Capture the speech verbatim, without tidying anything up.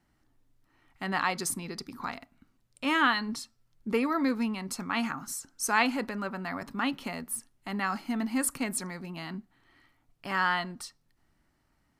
and that I just needed to be quiet. And they were moving into my house. So I had been living there with my kids, and now him and his kids are moving in. And